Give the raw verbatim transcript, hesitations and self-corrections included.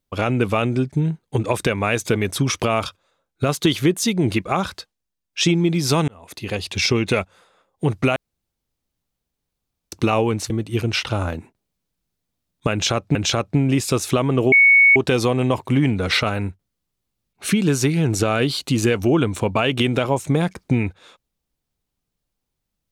Rande wandelten und oft der Meister mir zusprach, »Lass dich witzigen, gib acht«, schien mir die Sonne auf die rechte Schulter und bleib blau ins mit ihren Strahlen. Mein Schatten, mein Schatten ließ das Flammenrot der Sonne noch glühender scheinen. Viele Seelen sah ich, die sehr wohl im Vorbeigehen darauf merkten